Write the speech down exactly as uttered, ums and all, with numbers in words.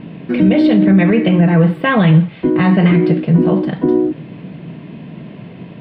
commission from everything that I was selling as an active consultant.